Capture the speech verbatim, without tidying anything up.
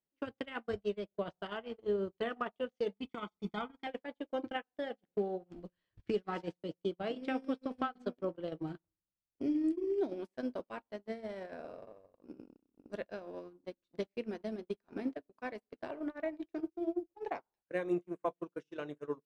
nicio treabă directul ăsta, are treaba acel serviciu al spitalului care face contractări cu firma respectivă. Aici a fost o falsă problemă. Nu, sunt o parte de, de, de firme de medicamente cu care spitalul nu are niciun contract. Reamintim faptul că și la nivelul